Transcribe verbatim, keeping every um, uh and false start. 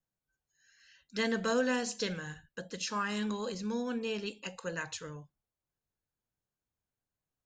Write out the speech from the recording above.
Denebola is dimmer, but the triangle is more nearly equilateral.